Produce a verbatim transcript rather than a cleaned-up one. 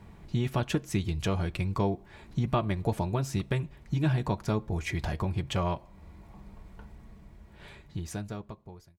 已發出自然災害警告，二百名國防軍士兵已經喺各州部署提供協助。而新州北部城